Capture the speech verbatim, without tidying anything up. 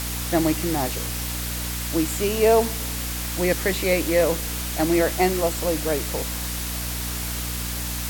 than we can measure. We see you, we appreciate you, and we are endlessly grateful.